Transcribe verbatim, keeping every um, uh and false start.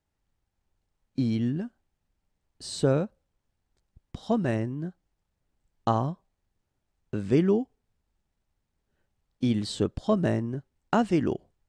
Il se promène à vélo. Il se promène à vélo.